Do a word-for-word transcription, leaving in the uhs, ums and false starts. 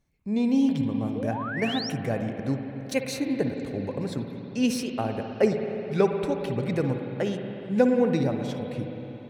ꯅꯤꯅꯦꯒꯤ ꯃꯃꯥꯡꯗ ꯅꯍꯥꯛꯀꯤ ꯒꯥꯔꯤ ꯑꯗꯨ ꯆꯦꯛꯁꯤꯟꯗꯅ ꯊꯧꯕ ꯑꯃꯁꯨꯡ ꯏ ꯁꯤ ꯑꯥꯔꯗ ꯑꯩ ꯂꯧꯊꯣꯛꯈꯤꯕꯒꯤꯗꯃꯛ ꯑꯩ ꯅꯉꯣꯟꯗ ꯌꯥꯝꯅ ꯁꯥꯎꯈꯤ꯫